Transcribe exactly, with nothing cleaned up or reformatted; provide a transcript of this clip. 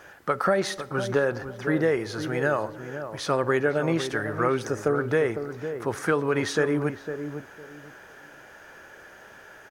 But Christ was dead three days, as we know. We celebrated on Easter. He rose the third day, fulfilled what he said he would.